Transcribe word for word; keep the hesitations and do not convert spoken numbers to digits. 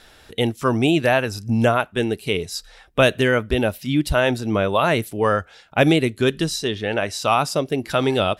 And for me, that has not been the case. But there have been a few times in my life where I made a good decision. I saw something coming up